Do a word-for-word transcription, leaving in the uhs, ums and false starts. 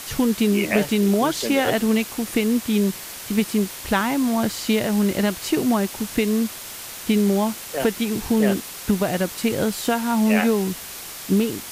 hun, din, ja, hvis din mor siger, at hun ikke kunne finde din... Hvis din plejemor siger, at hun adoptivmor ikke kunne finde din mor, ja. fordi hun, ja. du var adopteret, så har hun ja. jo ment